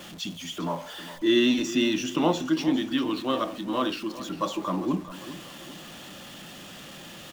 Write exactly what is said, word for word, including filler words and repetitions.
politique, justement. Et c'est justement ce que tu viens de dire rejoint rapidement les choses qui se passent au Cameroun.